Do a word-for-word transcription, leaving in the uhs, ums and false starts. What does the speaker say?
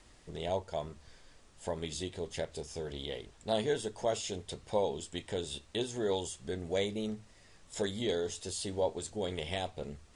and the outcome from Ezekiel chapter thirty-eight. Now here's a question to pose, because Israel's been waiting for years to see what was going to happen